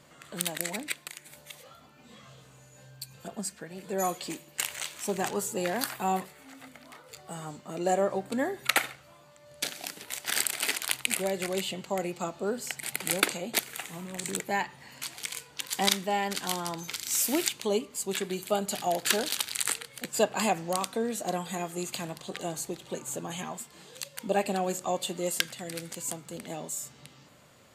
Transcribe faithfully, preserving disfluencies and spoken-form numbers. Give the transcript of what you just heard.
another one. That was pretty. They're all cute. So that was there. Um, um, a letter opener. Graduation party poppers. You okay? I don't know what to do with that. And then um, switch plates, which will be fun to alter. Except I have rockers. I don't have these kind of uh, switch plates in my house. But I can always alter this and turn it into something else.